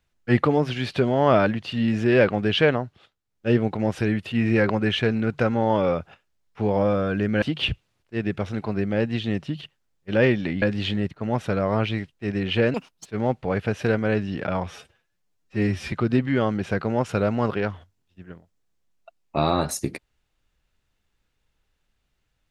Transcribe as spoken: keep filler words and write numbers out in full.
Mais ils commencent justement à l'utiliser à grande échelle, hein. Là, ils vont commencer à l'utiliser à grande échelle, notamment euh, pour euh, les maladies. Il y a des personnes qui ont des maladies génétiques. Et là, ils- les maladies génétiques commencent à leur injecter des gènes, justement, pour effacer la maladie. Alors, c'est c'est qu'au début, hein, mais ça commence à l'amoindrir, visiblement. Ah, c'est